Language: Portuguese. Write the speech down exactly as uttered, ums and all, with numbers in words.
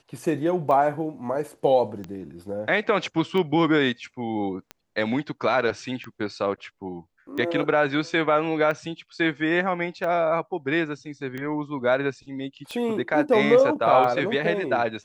que seria o bairro mais pobre deles, né? É, então, tipo, o subúrbio aí, tipo, é muito claro, assim, tipo, o pessoal, tipo... E aqui no Brasil, você vai num lugar assim, tipo, você vê realmente a, a pobreza, assim, você vê os lugares, assim, meio que, tipo, Sim, decadência e então, tal, cara, você vê a tem. realidade, assim.